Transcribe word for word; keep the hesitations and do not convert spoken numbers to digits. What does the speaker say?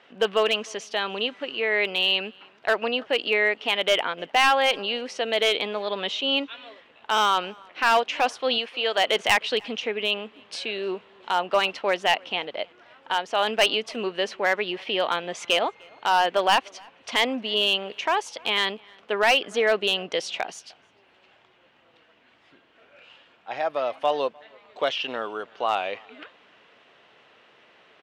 the voting system, when you put your name, or when you put your candidate on the ballot and you submit it in the little machine, um, how trustful you feel that it's actually contributing to um, going towards that candidate. Um, so I'll invite you to move this wherever you feel on the scale. Uh, the left, ten being trust, and the right, zero being distrust. I have a follow-up question or reply. Mm-hmm.